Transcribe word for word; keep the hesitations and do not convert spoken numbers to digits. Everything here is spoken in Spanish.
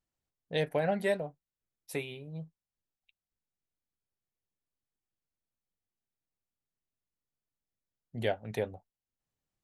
Eh, fueron hielo. Sí. Ya, entiendo.